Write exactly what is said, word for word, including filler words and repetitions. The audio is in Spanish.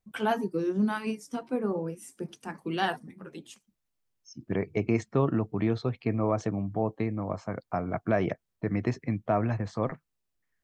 clásico, es una vista, pero espectacular, mejor dicho. Sí, pero es que esto, lo curioso es que no vas en un bote, no vas a, a la playa, te metes en tablas de surf